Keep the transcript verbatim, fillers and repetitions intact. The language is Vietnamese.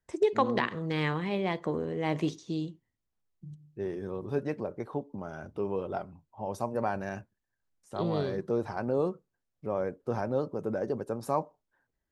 Thích nhất công Ừm, đoạn nào hay là cậu là việc gì? thì thường tôi thích nhất là cái khúc mà tôi vừa làm hồ xong cho bà nè, xong rồi Ừ. tôi thả nước, rồi tôi thả nước rồi tôi để cho bà chăm sóc,